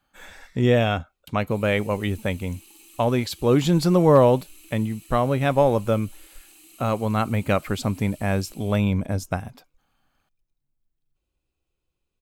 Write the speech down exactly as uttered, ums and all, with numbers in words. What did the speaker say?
Yeah. Michael Bay, what were you thinking? All the explosions in the world, and you probably have all of them, uh, will not make up for something as lame as that.